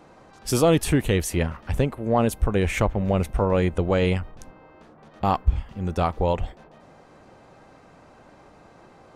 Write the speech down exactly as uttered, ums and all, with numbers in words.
So there's only two caves here. I think one is probably a shop and one is probably the way up in the Dark World.